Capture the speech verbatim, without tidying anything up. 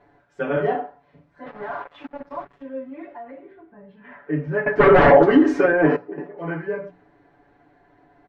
Ça va bien? Très bien, je suis contente, je suis revenue avec le chauffage. Exactement, oui, on a vu un petit